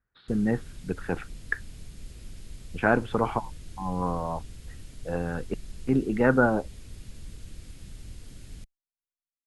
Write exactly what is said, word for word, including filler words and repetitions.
بس الناس بتخاف. مش عارف بصراحة. آه آه، ايه الإجابة؟